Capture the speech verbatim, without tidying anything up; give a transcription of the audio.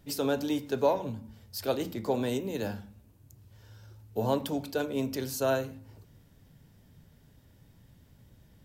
Som et lite barn skal ikke komme inn i det. Og han tok dem inn til seg